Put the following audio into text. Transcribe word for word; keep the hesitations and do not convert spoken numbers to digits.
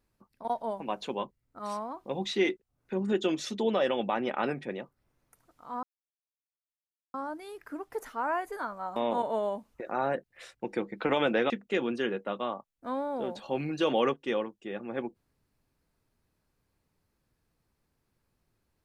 어, 어, 한번 맞춰봐. 어? 어, 혹시 평소에 좀 수도나 이런 거 많이 아는 편이야? 아, 아니, 그렇게 잘 알진 않아. 어, 어, 어, 아, 오케이, 오케이. 그러면 내가 쉽게 문제를 냈다가 좀 어. 점점 어렵게 어렵게 한번 해볼게.